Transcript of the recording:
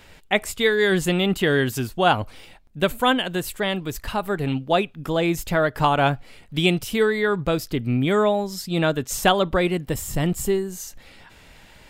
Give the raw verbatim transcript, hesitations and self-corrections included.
Exteriors and interiors as well. The front of the Strand was covered in white glazed terracotta. The interior boasted murals, you know, that celebrated the senses.